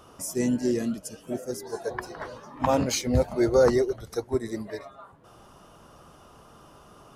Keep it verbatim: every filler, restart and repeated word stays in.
Tuyisenge yanditse kuri Facebook ati “Mana ushimwe ku bibaye udutegurira imbere.